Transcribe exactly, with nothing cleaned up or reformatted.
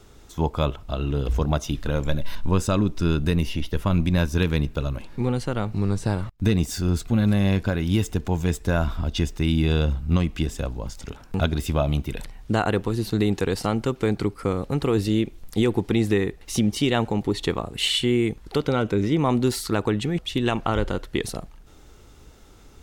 vocal al formației craiovene. Vă salut, Denis și Ștefan, bine ați revenit pe la noi. Bună seara! Bună seara! Denis, spune-ne care este povestea acestei noi piese a voastră, Agresiva amintire. Da, are poveste destul de interesantă pentru că într-o zi eu, cuprins de simțire, am compus ceva și tot în altă zi m-am dus la colegii mei și le-am arătat piesa.